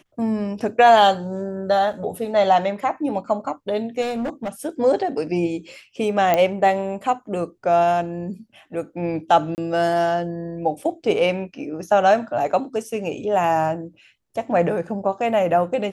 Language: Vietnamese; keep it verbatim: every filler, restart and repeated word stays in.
Ừm, thực ra là đã, bộ phim này làm em khóc nhưng mà không khóc đến cái mức mà sướt mướt ấy, bởi vì khi mà em đang khóc được ờ, được tầm ờ, một phút thì em kiểu sau đó em lại có một cái suy nghĩ là chắc ngoài đời không có cái này đâu, cái này